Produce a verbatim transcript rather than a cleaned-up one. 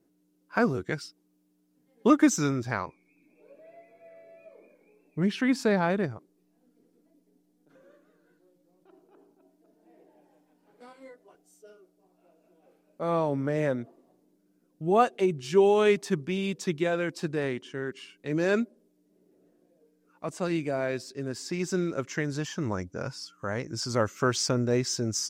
Hi, Lucas. Lucas is in town. Make sure you say hi to him. Oh, man. What a joy to be together today, church. Amen? I'll tell you guys, in a season of transition like this, right? This is our first Sunday since